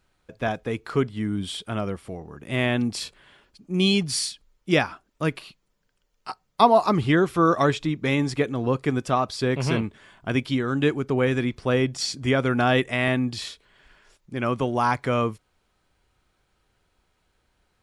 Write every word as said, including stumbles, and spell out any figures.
that they could use another forward and needs, yeah, like I'm I'm here for Arshdeep Bains getting a look in the top six, mm-hmm. and I think he earned it with the way that he played the other night, and you know the lack of